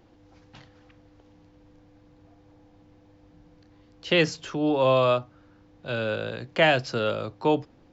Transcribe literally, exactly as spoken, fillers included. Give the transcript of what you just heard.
Chase to uh, uh, get uh, Gob